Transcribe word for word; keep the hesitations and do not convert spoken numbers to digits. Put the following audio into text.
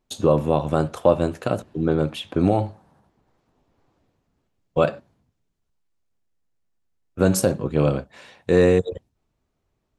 Tu dois avoir vingt-trois, vingt-quatre ou même un petit peu moins. Ouais, vingt-cinq, ok, ouais, ouais.